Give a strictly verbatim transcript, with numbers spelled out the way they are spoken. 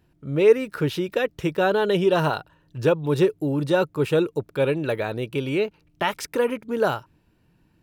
मेरी खुशी का ठिकाना नहीं रहा जब मुझे ऊर्जा कुशल उपकरण लगाने के लिए टैक्स क्रेडिट मिला।